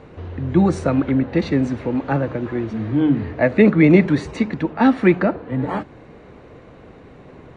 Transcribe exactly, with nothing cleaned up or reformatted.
do some imitations from other countries. Mm-hmm. I think we need to stick to Africa and